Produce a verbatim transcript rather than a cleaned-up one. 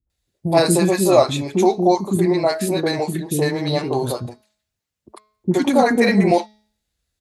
Felsefesi var. Şimdi çoğu korku filminin aksine benim o filmi sevmemin yanında o zaten. Kötü karakterin bir